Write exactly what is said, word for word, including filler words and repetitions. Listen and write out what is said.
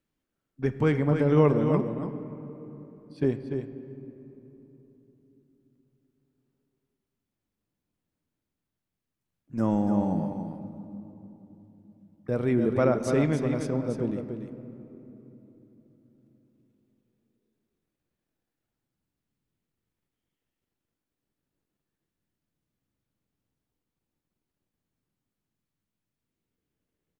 Después de que mate al gordo, el gordo, ¿no? Sí, sí. No. Terrible. Pará, seguime con la segunda peli.